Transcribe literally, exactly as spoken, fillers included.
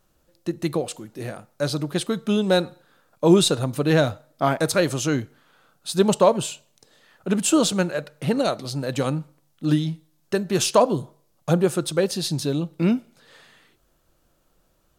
det, det går sgu ikke det her. Altså, du kan sgu ikke byde en mand og udsætte ham for det her Nej. af tre forsøg. Så det må stoppes. Og det betyder simpelthen, at henrettelsen af John Lee, den bliver stoppet, og han bliver ført tilbage til sin celle. Mm.